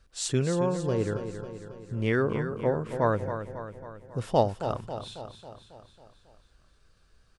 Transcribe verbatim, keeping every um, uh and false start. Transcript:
Sooner or later, nearer or farther, the fall comes.